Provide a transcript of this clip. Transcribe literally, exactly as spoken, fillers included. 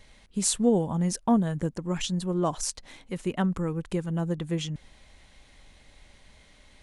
He swore on his honor that the Russians were lost if the emperor would give another division.